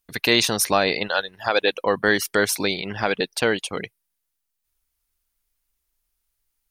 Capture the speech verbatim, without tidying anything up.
Vacations lie in uninhabited or very sparsely inhabited territory.